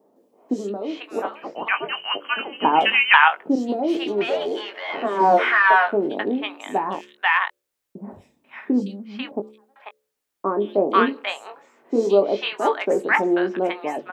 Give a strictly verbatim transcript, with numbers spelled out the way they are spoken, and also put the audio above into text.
She may even have, she may even have opinions that, that she, she will on things. On things. She will express those opinions most likely.